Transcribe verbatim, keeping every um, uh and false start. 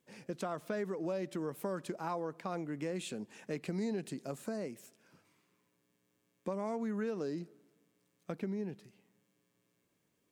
It's our favorite way to refer to our congregation, a community of faith. But are we really a community?